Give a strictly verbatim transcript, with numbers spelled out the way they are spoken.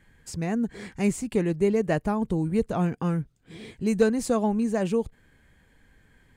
semaines, ainsi que le délai d'attente au huit un un. Les données seront mises à jour